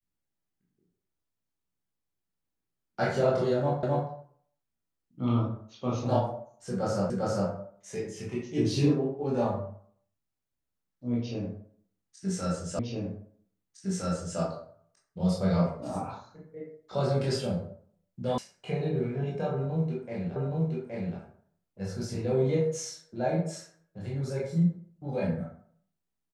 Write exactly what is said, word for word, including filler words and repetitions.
Akira Toriyama? Non, Ah, c'est pas ça. non, c'est pas ça, c'est pas ça. C'est- C'était C'était qui? Eiichiro Oda. Ok, C'est ça, c'est ça, ok. c'est ça, c'est ça. Bon, c'est pas grave. Ah, Troisième question. Dans quel est le véritable nom de L? Le nom de L. Est-ce que c'est Laoyette, Light, Ryuzaki ou Ren?